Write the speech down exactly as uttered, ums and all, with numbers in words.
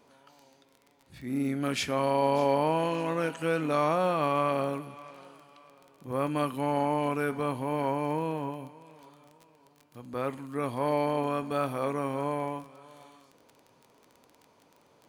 في مشارق الأرض ومغاربها وبرها وبحرها